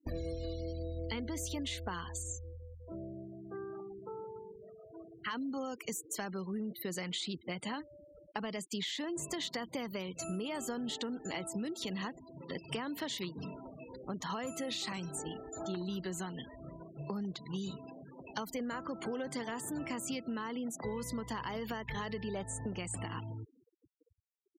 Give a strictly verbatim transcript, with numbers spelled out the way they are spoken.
Ein bisschen Spaß. Hamburg ist zwar berühmt für sein Schiedwetter, aber dass die schönste Stadt der Welt mehr Sonnenstunden als München hat, wird gern verschwiegen. Und heute scheint sie, die liebe Sonne. Und wie? Auf den Marco-Polo-Terrassen kassiert Marlins Großmutter Alva gerade die letzten Gäste ab.